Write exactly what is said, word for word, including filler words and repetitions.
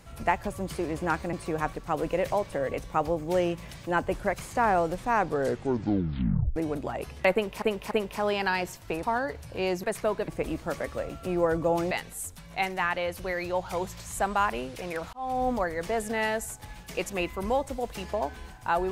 That custom suit is not going to have to probably get it altered. It's probably not the correct style, the fabric, or the we would like. I think, I think, I think Kelly and I's favorite part is bespoke to fit you perfectly. You are going events, and that is where you'll host somebody in your home or your business. It's made for multiple people. Uh, we